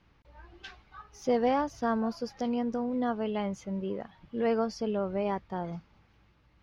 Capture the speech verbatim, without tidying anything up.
Se ve a Samo sosteniendo una vela encendida, luego se lo ve atado.